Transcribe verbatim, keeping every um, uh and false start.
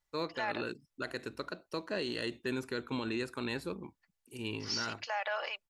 Toca, Claro, la, la que te toca, toca y ahí tienes que ver cómo lidias con eso y sí, nada. claro.